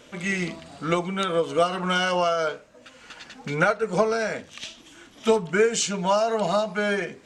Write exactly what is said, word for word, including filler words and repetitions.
कि लोगों ने रोजगार बनाया हुआ है। नेट खोलें तो बेशुमार वहाँ पे